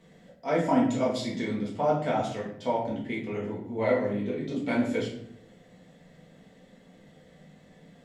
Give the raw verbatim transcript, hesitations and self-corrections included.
I find obviously doing this podcast or talking to people or whoever, it does benefit